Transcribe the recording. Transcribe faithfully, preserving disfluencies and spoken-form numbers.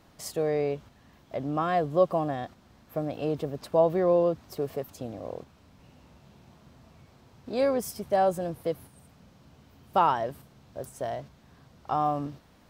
Story and my look on it from the age of a twelve-year-old to a fifteen-year-old. Year was two thousand five, let's say. Um,